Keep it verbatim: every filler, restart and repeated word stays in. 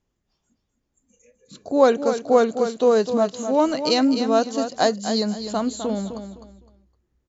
сколько сколько стоит смартфон эм двадцать один самсунг